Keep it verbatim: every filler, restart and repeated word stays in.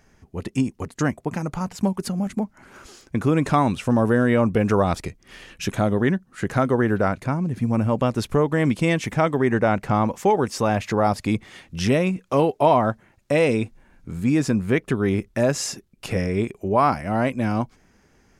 what to eat, what to drink, what kind of pot to smoke, and so much more, including columns from our very own Ben Joravsky. Chicago Reader, chicago reader dot com. And if you want to help out this program, you can, chicago reader dot com forward slash Joravsky, J O R A, V as in victory, S K Y. All right, now,